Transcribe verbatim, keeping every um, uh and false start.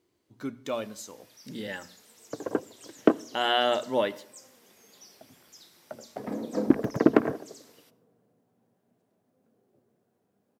good dinosaur. Yeah. Uh, right.